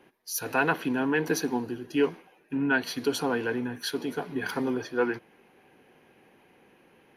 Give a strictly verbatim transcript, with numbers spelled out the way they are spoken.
Satana finalmente se convirtió en una exitosa bailarina exótica viajando de ciudad en ciudad.